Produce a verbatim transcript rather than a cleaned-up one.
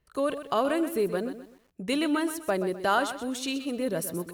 کوٚر اورنگزیبن دِلہِ منٛز پننہِ تاج پوٗشی ہٕنٛدِ رسمُک